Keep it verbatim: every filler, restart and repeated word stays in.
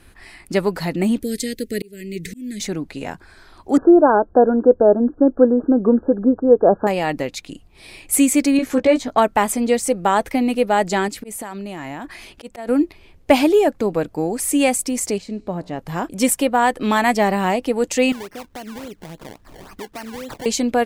जब वो घर नहीं पहुंचा तो परिवार ने ढूंढना शुरू किया। उसी रात तरुण के पेरेंट्स ने पुलिस में गुमशुदगी की एक एफ आई आर दर्ज की। सीसीटीवी फुटेज और पैसेंजर से बात करने के बाद जांच में सामने आया कि तरुण पहली अक्टूबर को सी एस टी स्टेशन पहुंचा था, जिसके बाद माना जा रहा है कि वो ट्रेन लेकर पनवेल पहुंचा। वो पनवेल स्टेशन पर